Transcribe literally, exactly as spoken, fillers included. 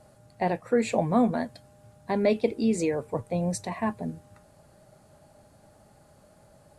At a crucial moment, I make it easier for things to happen.